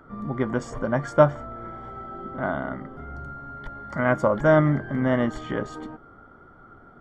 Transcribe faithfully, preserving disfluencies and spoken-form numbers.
we'll give this the next stuff. Um, and that's all of them, and then it's just